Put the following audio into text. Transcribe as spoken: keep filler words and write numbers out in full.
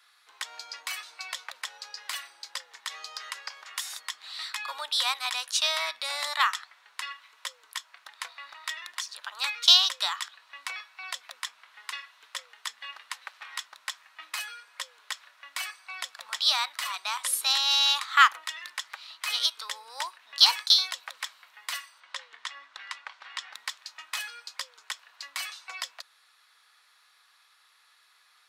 Kemudian ada cedera. Bahasa Jepangnya kega. Kemudian ada sehat, yaitu genki.